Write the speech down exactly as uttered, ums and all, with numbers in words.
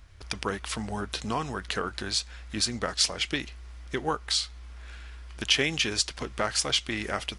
the break from word to non-word characters using backslash b. It works. The change is to put backslash b after